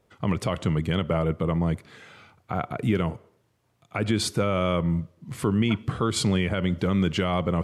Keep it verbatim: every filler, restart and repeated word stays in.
I'm going to talk to him again about it. But I'm like, I, you know, I just, um, for me personally, having done the job, and I